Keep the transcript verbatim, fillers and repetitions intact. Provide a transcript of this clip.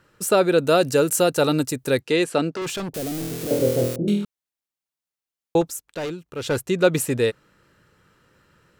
ಎರಡು ಸಾವಿರದ ಜಲ್ಸಾ ಚಲನಚಿತ್ರಕ್ಕೆ ಸಂತೋಷಂ ಚಲನಚಿತ್ರ ಪ್ರಶಸ್ತಿ, ಸ್ಟೈಲ್ ಪ್ರಶಸ್ತಿ ಲಭಿಸಿದೆ.